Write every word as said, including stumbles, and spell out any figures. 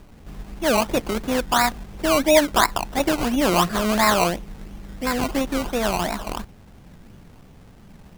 หนูว่าผิดวิธีปะที่เพื่อนปล่อยออกให้ทุกคนที่อยู่รองข้างไม่ได้เลยนั่นก็พี่ที่เซลล์เลยค่ะ